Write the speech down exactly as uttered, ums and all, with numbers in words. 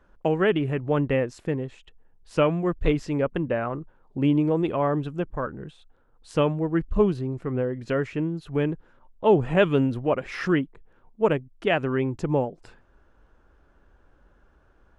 Already had one dance finished. Some were pacing up and down, leaning on the arms of their partners. Some were reposing from their exertions, when, oh heavens, what a shriek! What a gathering tumult!